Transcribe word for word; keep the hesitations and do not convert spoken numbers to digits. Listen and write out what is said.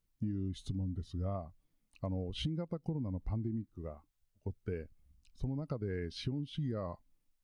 いう質問ですが、あの、新型コロナのパンデミックが起こって、その中で資本主義が